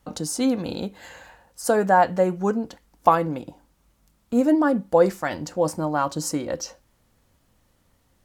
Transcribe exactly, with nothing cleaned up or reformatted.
to see me so that they wouldn't find me. Even my boyfriend wasn't allowed to see it.